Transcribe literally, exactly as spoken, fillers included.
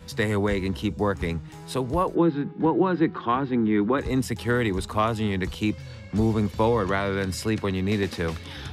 stay awake and keep working. So what was it, what was it causing you? What insecurity was causing you to keep moving forward rather than sleep when you needed to?